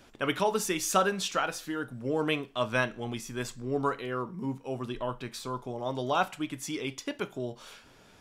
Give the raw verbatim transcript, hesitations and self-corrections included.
Now, we call this a sudden stratospheric warming event when we see this warmer air move over the Arctic Circle. And on the left, we could see a typical